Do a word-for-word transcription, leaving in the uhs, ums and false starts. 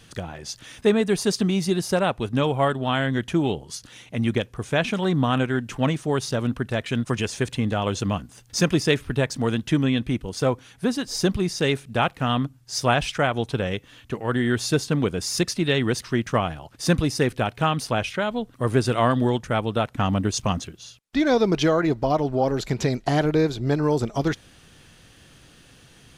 guys. They made their system easy to set up with no hard wiring or tools, and you get professionally monitored twenty-four seven protection for just fifteen dollars a month. SimpliSafe protects more than two million people, so visit simplisafe.com slash travel today to order your system with a sixty day risk-free trial. simplisafe.com slash travel or visit arm world travel dot com under sponsors. Do you know the majority of bottled waters contain additives, minerals, and other